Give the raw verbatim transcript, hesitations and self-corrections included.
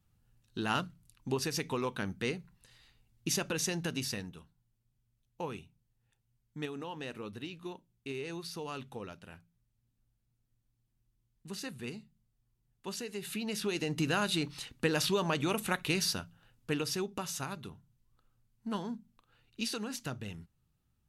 Lá, você se coloca em pé e se apresenta dizendo: Oi, meu nome é Rodrigo e eu sou alcoólatra. Você vê? Você define sua identidade pela sua maior fraqueza, pelo seu passado. Não, isso não está bem.